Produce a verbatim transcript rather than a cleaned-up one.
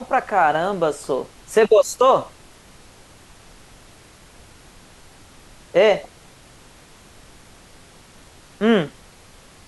pra caramba, só. Você gostou? É. Hum.